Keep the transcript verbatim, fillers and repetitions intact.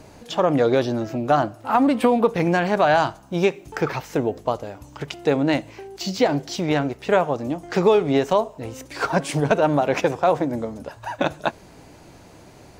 처럼 여겨지는 순간 아무리 좋은 거 백날 해봐야 이게 그 값을 못 받아요. 그렇기 때문에 지지 않기 위한 게 필요하거든요. 그걸 위해서 이 스피커가 중요하다는 말을 계속 하고 있는 겁니다.